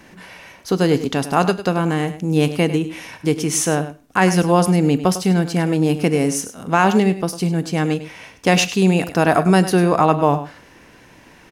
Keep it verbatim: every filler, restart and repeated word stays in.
Sú to deti často adoptované, niekedy deti s, aj s rôznymi postihnutiami, niekedy aj s vážnymi postihnutiami, ťažkými, ktoré obmedzujú alebo